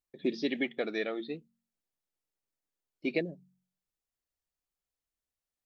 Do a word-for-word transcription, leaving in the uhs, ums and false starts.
फिर से रिपीट कर दे रहा हूँ इसे। ठीक है ना।